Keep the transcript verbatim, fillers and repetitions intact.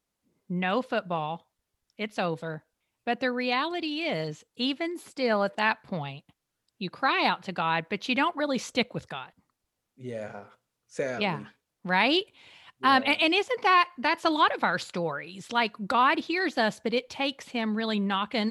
No football. It's over. But the reality is, even still at that point, you cry out to God, but you don't really stick with God. Yeah. Sadly. Yeah. Right? Yeah. Um, and, and isn't that, that's a lot of our stories. Like God hears us, but it takes him really knocking